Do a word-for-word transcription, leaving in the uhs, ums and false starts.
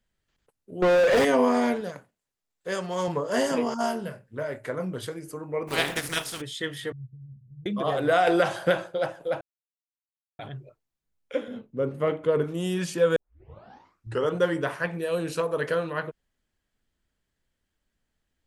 وايه يا ولا ايه يا ماما ايه يا أيوة. ولا لا الكلام ده شادي طول برضه بيحدف نفسه بالشبشب آه لا لا لا لا لا ما تفكرنيش يا بيه. الكلام ده بيضحكني قوي، مش هقدر اكمل معاكم.